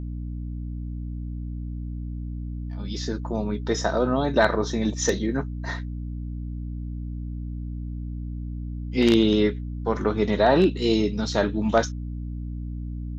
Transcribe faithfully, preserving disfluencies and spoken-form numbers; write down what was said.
Uy, eso es como muy pesado, ¿no? El arroz en el desayuno. Eh, por lo general, eh, no sé, algún